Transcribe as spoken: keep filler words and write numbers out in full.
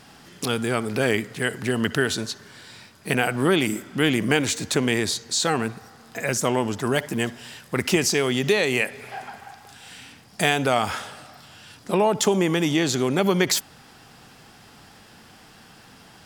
uh, the other day, Jer- Jeremy Pearson's, and it really, really ministered to me his sermon as the Lord was directing him, where the kids say, "Oh, you there yet?" And uh, the Lord told me many years ago, never mix